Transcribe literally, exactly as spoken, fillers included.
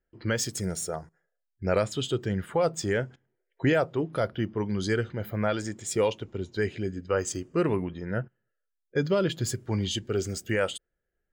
от месеци насам. Нарастващата инфлация, която, както и прогнозирахме в анализите си още през две хиляди двадесет и първа година, едва ли ще се понижи през настоящето.